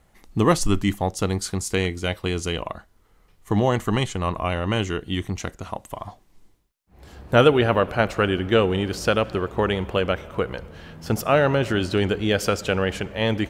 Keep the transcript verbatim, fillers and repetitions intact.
The rest of the default settings can stay exactly as they are. For more information on I R Measure, you can check the help file. Now that we have our patch ready to go, we need to set up the recording and playback equipment. Since I R Measure is doing the E S S generation and